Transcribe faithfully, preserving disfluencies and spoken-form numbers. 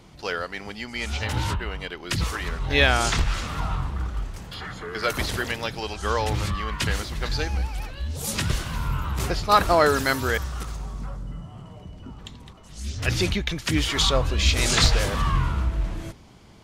player. I mean, when you, me, and Seamus were doing it, it was pretty entertaining. Yeah. Because I'd be screaming like a little girl, and then you and Seamus would come save me. That's not how I remember it. I think you confused yourself with Seamus there.